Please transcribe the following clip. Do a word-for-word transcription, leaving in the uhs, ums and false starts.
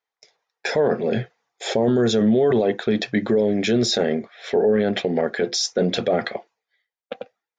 Currently, farmers are more likely to be growing ginseng for oriental markets than tobacco.